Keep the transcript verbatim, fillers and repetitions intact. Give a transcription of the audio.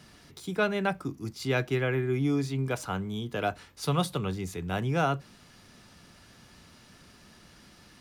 気兼ねなく打ち明けられる友人がさんにんいたらその人の人生何があって